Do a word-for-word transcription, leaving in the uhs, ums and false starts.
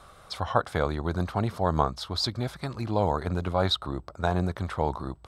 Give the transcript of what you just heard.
for heart failure within twenty-four months was significantly lower in the device group than in the control group.